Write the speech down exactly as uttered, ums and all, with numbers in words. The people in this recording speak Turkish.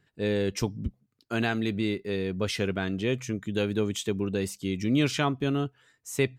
e, çok önemli bir e, başarı bence. Çünkü Davidovich de burada eski junior şampiyonu. Sepp